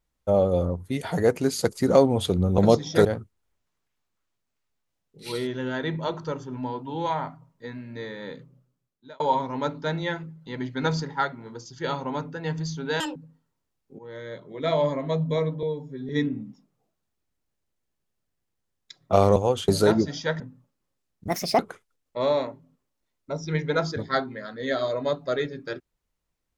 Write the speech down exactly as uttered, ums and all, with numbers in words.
آه في حاجات لسه كتير قوي ما وصلنا نفس لها الشكل. يعني. والغريب أكتر في الموضوع إن لقوا أهرامات تانية هي مش بنفس الحجم، بس في أهرامات تانية في السودان و... ولقوا أهرامات برضه في الهند اعرفهاش ازاي بنفس بيبقى الشكل. نفس الشكل. اه، بس مش بنفس الحجم، يعني هي أهرامات طريقة التركيب